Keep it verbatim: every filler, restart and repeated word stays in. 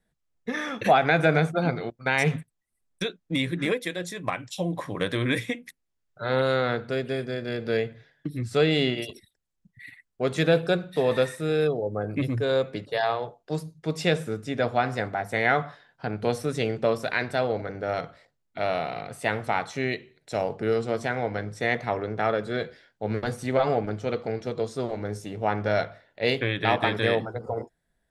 哇，那真的是很无奈。就你你会觉得其实蛮痛苦的，对不对？嗯，对对对对对，嗯哼所以我觉得更多的是我们一嗯哼个比较不不切实际的幻想吧，想要很多事情都是按照我们的呃想法去走，比如说像我们现在讨论到的，就是我们希望我们做的工作都是我们喜欢的，诶，对对老板给我对对，们的工。